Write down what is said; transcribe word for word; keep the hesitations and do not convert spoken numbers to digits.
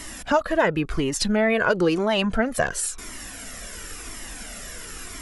How could I be pleased to marry an ugly, lame princess?